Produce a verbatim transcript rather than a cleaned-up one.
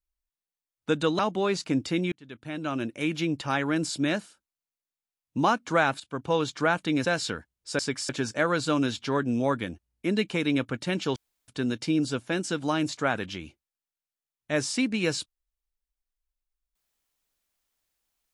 The Delau boys continue to depend on an aging Tyron Smith? Mock drafts propose drafting a successor, such as Arizona's Jordan Morgan, indicating a potential shift in the team's offensive line strategy. As C B S